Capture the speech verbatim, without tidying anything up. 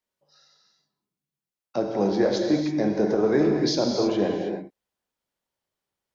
Eclesiàstic entre Taradell i Santa Eugènia.